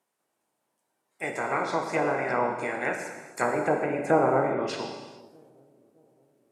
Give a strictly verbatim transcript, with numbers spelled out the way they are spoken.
Eta lan sozialari dagokionez, kalitate hitza darabil duzu.